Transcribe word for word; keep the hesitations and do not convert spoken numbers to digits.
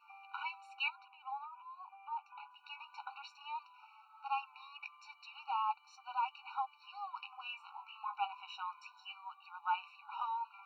I'm scared to be vulnerable, but I'm beginning to understand that I need to do that so that I can help you in ways that will be more beneficial to you, your life, your home, your